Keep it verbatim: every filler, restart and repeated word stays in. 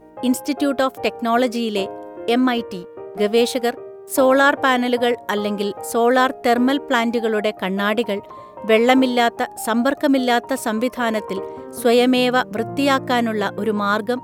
institute of ടെക്നോളജിയിലെ (M I T) ഗവേഷകർ solar പാനലുകൾ അല്ലെങ്കിൽ സോളാർ തെർമൽ പ്ലാന്റുകളുടെ കണ്ണാടികൾ വെള്ളമില്ലാത്ത, സമ്പർക്കമില്ലാത്ത സംവിധാനത്തിൽ സ്വയമേവ വൃത്തിയാക്കാനുള്ള ഒരു മാർഗ്ഗം